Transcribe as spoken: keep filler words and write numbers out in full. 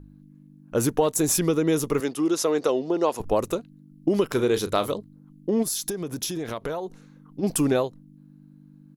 As hipóteses em cima da mesa para aventura são então uma nova porta, uma cadeira ejectável, um sistema de descida em rapel, um túnel